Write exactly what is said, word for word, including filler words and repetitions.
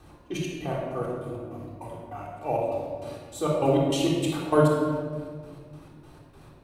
Just count first. Oh, so we change cards.